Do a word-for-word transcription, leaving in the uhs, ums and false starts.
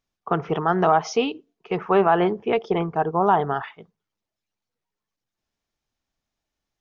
confirmando así que fue Valencia quien encargó la imagen.